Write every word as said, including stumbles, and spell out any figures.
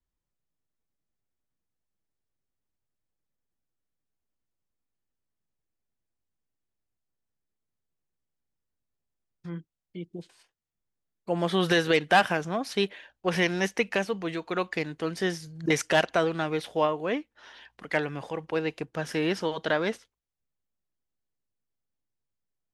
Ujú. Sí, sí. Como sus desventajas, ¿no? Sí, pues en este caso, pues yo creo que entonces descarta de una vez Huawei, porque a lo mejor puede que pase eso otra vez.